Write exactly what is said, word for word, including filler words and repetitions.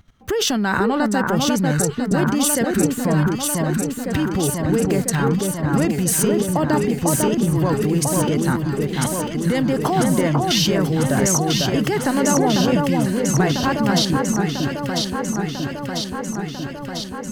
Depression na another type of illness wey dey separate from people wey get am, wey be say other people dey involved wey still get am. Dem dey call them shareholders. E get another one wey be by partnership.